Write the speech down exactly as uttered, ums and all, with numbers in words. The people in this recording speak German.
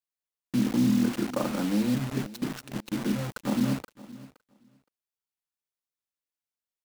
In unmittelbarer Nähe hierzu steht die Villa Karnak.